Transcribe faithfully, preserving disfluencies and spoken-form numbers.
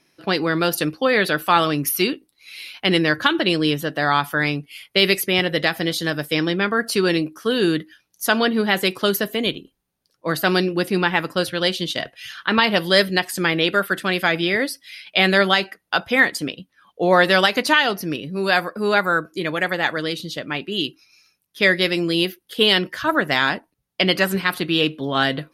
point where most employers are following suit. And in their company leaves that they're offering, they've expanded the definition of a family member to include someone who has a close affinity or someone with whom I have a close relationship. I might have lived next to my neighbor for twenty-five years and they're like a parent to me, or they're like a child to me, whoever, whoever, you know, whatever that relationship might be. Caregiving leave can cover that. And it doesn't have to be a blood